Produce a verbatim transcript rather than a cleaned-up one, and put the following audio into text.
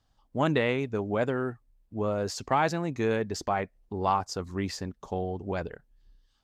One day, the weather was surprisingly good despite lots of recent cold weather.